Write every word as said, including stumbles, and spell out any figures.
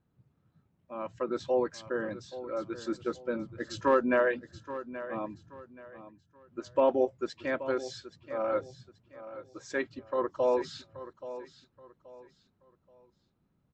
uh, for this whole experience. Uh, this has just been extraordinary. Extraordinary. Um, um, this bubble, this campus, uh, uh, the safety protocols,